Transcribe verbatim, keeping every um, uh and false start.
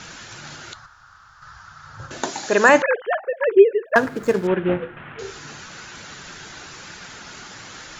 Прямая в Санкт-Петербурге.